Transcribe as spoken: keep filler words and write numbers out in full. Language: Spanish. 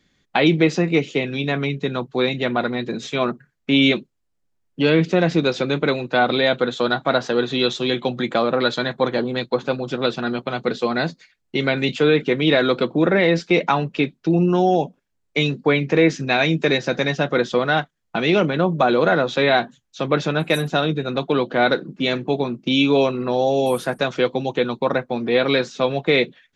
Hay veces que genuinamente no pueden llamar mi atención. Y yo he visto la situación de preguntarle a personas para saber si yo soy el complicado de relaciones, porque a mí me cuesta mucho relacionarme con las personas, y me han dicho de que, mira, lo que ocurre es que aunque tú no encuentres nada interesante en esa persona, amigo, al menos valórala, o sea, son personas que han estado intentando colocar tiempo contigo, no, o sea, es tan feo como que no corresponderles, somos que